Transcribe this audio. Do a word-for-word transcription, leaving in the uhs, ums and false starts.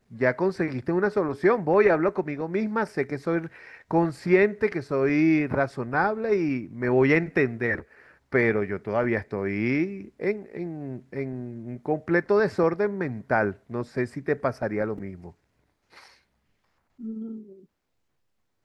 Ya conseguiste una solución. Voy, hablo conmigo misma, sé que soy consciente, que soy razonable y me voy a entender. Pero yo todavía estoy en, en, en un completo desorden mental. No sé si te pasaría lo mismo. Mm.